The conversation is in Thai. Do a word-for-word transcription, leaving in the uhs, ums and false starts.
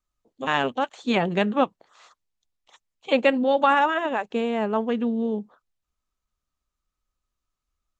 มาแล้วก็เถียงกันแบบเถียงกันโบ๊ะบ๊ะมากอะแกลองไปดู